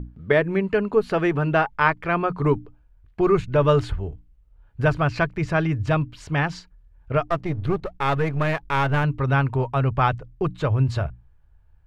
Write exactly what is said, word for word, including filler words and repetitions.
ब्याडमिन्टनको सबैभन्दा आक्रामक रूप पुरुष डबल्स हो, जसमा शक्तिशाली जम्प स्म्यास र अति द्रुत आवेगमय आदानप्रदानको अनुपात उच्च हुन्छ।